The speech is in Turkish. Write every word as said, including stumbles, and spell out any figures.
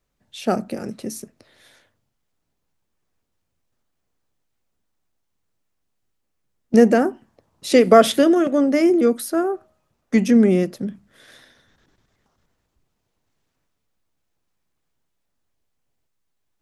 Şak yani kesin. Neden? Şey başlığı mı uygun değil yoksa gücü mü yetmi?